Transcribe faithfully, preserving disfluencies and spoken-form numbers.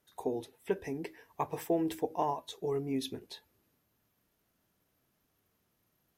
called flipping are performed for art or amusement.